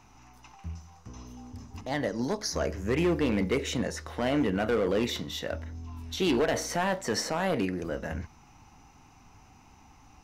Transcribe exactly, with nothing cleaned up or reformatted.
And it looks like video game addiction has claimed another relationship. Gee, what a sad society we live in.